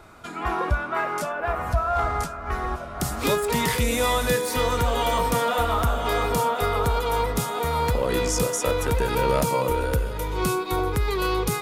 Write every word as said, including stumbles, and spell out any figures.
گفتی خیال تو راحت پاییز وسط دل بهاره